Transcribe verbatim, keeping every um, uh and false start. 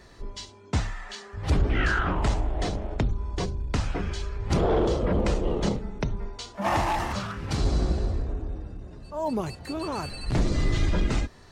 Oh my God!